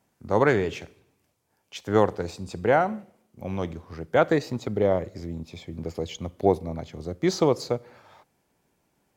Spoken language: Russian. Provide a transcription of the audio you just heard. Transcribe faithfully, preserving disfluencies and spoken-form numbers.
Добрый вечер. четвёртое сентября, у многих уже пятое сентября, извините, сегодня достаточно поздно начал записываться.